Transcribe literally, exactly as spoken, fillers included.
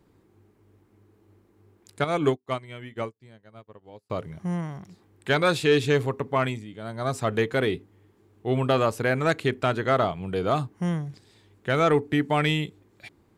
ਕਹਿੰਦਾ ਲੋਕਾਂ ਦੀਆਂ ਵੀ ਗਲਤੀਆਂ ਕਹਿੰਦਾ ਪਰ ਬਹੁਤ ਸਾਰੀਆਂ। ਕਹਿੰਦਾ ਛੇ ਛੇ ਫੁੱਟ ਪਾਣੀ ਸੀ ਕਹਿੰਦਾ ਕਹਿੰਦਾ ਸਾਡੇ ਘਰੇ। ਉਹ ਮੁੰਡਾ ਦੱਸ ਰਿਹਾ ਇਹਨਾਂ ਦਾ ਖੇਤਾਂ 'ਚ ਘਰ ਆ ਮੁੰਡੇ ਦਾ। ਕਹਿੰਦਾ ਰੋਟੀ ਪਾਣੀ